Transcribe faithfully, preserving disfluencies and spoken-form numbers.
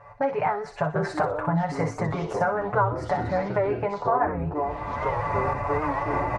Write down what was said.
Lady Anstruther stopped when her sister did so and glanced at her in vague inquiry.